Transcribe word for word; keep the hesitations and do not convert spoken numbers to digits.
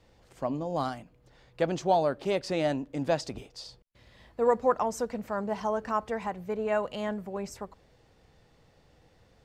From the line, Kevin Schwaller, K X A N investigates. The report also confirmed the helicopter had video and voice recording.